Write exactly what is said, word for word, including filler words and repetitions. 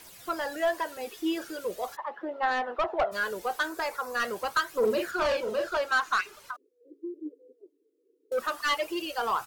คนละเรื่องกันไหมพี่คือหนูก็คืองานมันก็ส่วนงานหนูก็ตั้งใจทำงานหนูก็ตั้งหนูไม่เคยหนูไม่เคยมาสายหนูทำงานได้พี่ดีตลอด